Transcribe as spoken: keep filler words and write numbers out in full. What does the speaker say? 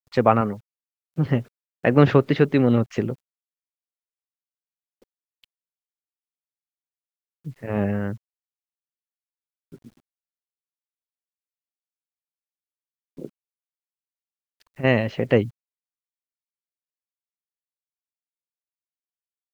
হচ্ছে বানানো। একদম সত্যি সত্যি মনে হচ্ছিল। হ্যাঁ। হ্যাঁ, সেটাই।